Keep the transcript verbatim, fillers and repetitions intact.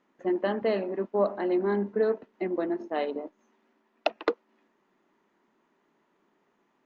representante del grupo alemán Krupp en Buenos Aires.